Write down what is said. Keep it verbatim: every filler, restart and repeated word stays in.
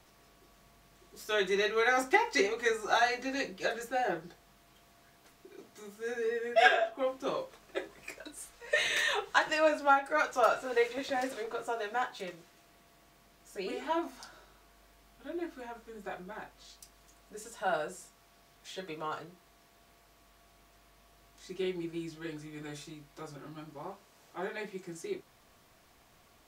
So I did it when I was catching because I didn't understand. Crop top. I think it was my crop top, so they just show us we've got something matching. See? We have, I don't know if we have things that match. This is hers. Should be mine. She gave me these rings even though she doesn't remember. I don't know if you can see it.